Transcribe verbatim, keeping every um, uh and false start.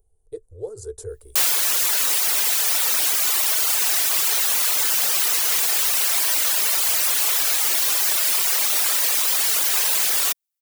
It was a turkey.